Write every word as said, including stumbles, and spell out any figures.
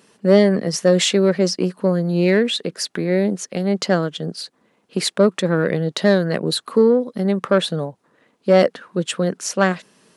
Then, as though she were his equal in years, experience, and intelligence, he spoke to her in a tone that was cool and impersonal, yet which went slash